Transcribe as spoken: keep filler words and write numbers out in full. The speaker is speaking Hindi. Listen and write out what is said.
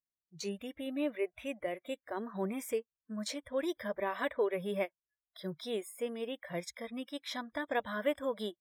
जीडीपी में वृद्धि दर के कम होने से मुझे थोड़ी घबराहट हो रही है, क्योंकि इससे मेरी खर्च करने की क्षमता प्रभावित होगी।